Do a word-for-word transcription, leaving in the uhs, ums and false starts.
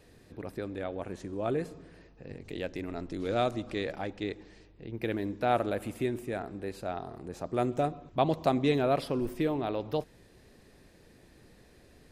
Depuración de aguas residuales, eh, que ya tiene una antigüedad y que hay que incrementar la eficiencia de esa, de esa planta. Vamos también a dar solución a los dos